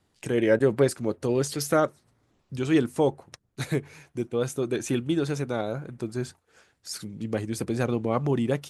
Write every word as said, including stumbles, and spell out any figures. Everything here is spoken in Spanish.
Creería yo, pues como todo esto está, yo soy el foco de todo esto, de, si el mí no se hace nada, entonces, s- imagine usted pensar, no me voy a morir aquí